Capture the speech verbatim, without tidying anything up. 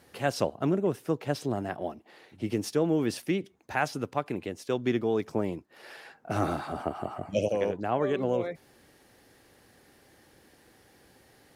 Kessel. I'm going to go with Phil Kessel on that one. He can still move his feet, passes the puck, and he can still beat a goalie clean. Uh, oh. Now we're getting oh, a little... Boy.